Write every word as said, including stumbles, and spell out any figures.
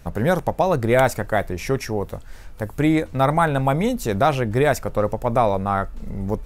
Например, попала грязь какая-то, еще чего-то. Так при нормальном моменте даже грязь, которая попадала на вот